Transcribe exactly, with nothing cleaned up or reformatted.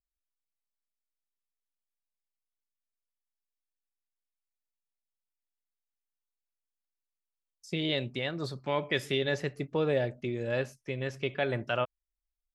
Sí, entiendo. Supongo que sí, en ese tipo de actividades tienes que calentar